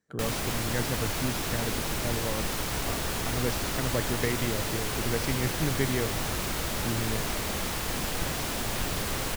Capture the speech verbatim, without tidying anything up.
Or else, I mean, you guys have a huge cannabis catalog. I know that's kind of like your baby, I feel, because I've seen you in the video using it.